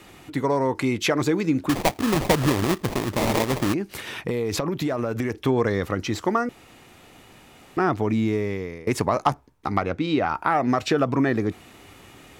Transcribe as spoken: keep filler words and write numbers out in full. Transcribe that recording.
tutti coloro che ci hanno seguiti in questa prima stagione, qui. E saluti al direttore Francesco Man Napoli e, e insomma a, a Maria Pia, a Marcella Brunelli che